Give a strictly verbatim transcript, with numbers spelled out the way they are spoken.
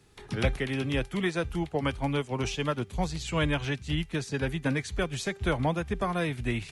La Calédonie a tous les atouts pour mettre en œuvre le schéma de transition énergétique. C'est l'avis d'un expert du secteur mandaté par l'A F D.